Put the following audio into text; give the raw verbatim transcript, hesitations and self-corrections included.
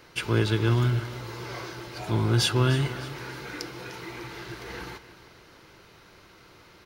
Which way is it going? It's going this way.